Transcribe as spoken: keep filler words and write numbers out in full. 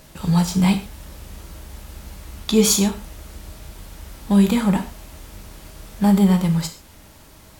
おまじない。ぎゅうしよ。おいでほら。なでなでもし